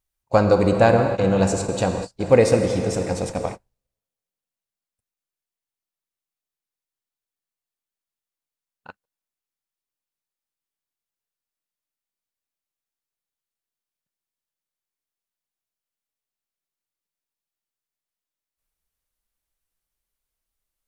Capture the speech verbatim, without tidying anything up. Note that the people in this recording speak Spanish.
Cuando gritaron, eh, no las escuchamos. Y por eso el viejito se alcanzó a escapar.